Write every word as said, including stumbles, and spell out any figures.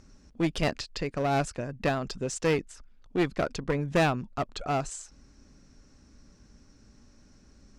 We can't take Alaska down to the States. We've got to bring them up to us.